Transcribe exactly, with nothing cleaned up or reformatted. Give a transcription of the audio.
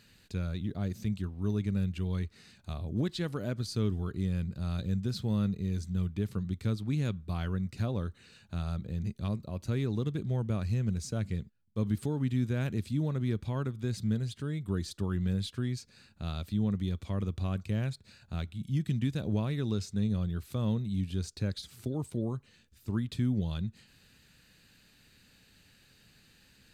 Uh, you, I think you're really going to enjoy uh, whichever episode we're in, uh, and this one is no different because we have Byron Keller, um, and I'll, I'll tell you a little bit more about him in a second. But before we do that, if you want to be a part of this ministry, Grace Story Ministries, uh, if you want to be a part of the podcast, uh, you can do that while you're listening on your phone. You just text four four three two one.